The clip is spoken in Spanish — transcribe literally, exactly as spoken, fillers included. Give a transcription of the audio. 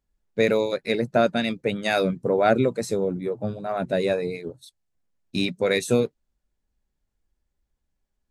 pero él estaba tan empeñado en probarlo que se volvió como una batalla de egos. Y por eso